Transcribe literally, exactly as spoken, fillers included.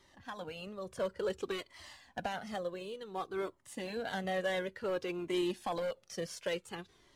Halloween. We'll talk a little bit about Halloween and what they're up to. I know they're recording the follow-up to Straight Out